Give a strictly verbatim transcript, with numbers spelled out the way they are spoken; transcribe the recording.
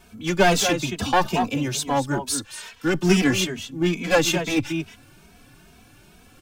You guys, you guys should be should talking, be talking in your small, in your small groups. groups. Group leaders, we, you guys should be